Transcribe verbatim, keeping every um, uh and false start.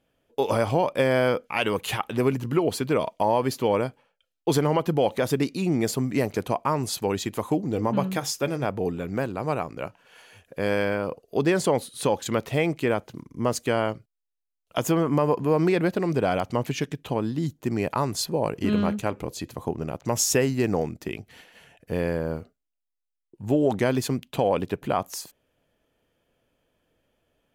Och, jaha, eh, nej, det, var, det var lite blåsigt idag. Ja, visst var det. Och sen har man tillbaka, alltså det är ingen som egentligen tar ansvar i situationen. Man bara mm. kastar den här bollen mellan varandra. Eh, och det är en sån sak som jag tänker att man ska... Alltså man var medveten om det där, att man försöker ta lite mer ansvar i mm. de här kallpratssituationerna. Att man säger någonting. Eh, vågar liksom ta lite plats.